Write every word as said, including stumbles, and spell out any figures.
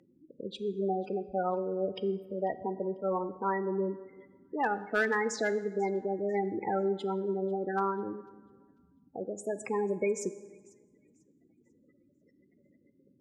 She was American Apparel. We were working for that company for a long time, and then, yeah, her and I started the band together, and Ellie joined me later on, and I guess that's kind of the basic